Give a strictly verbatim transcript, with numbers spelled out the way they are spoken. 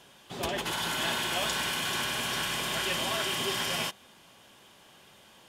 Side,